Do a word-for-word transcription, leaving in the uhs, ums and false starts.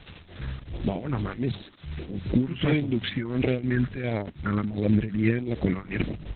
No, no mames. Un curso de inducción realmente a, a la malandrería en la colonia.